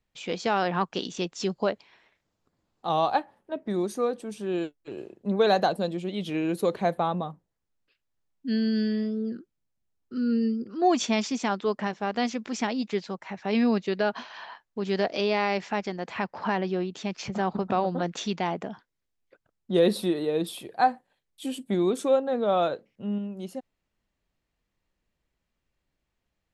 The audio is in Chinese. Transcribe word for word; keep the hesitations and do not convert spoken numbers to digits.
学校，然后给一些机会。哦，哎，那比如说，就是呃你未来打算就是一直做开发吗？嗯嗯，目前是想做开发，但是不想一直做开发，因为我觉得，我觉得 A I 发展的太快了，有一天迟早会把我们替代的。也许，也许，哎，就是比如说那个，嗯，你现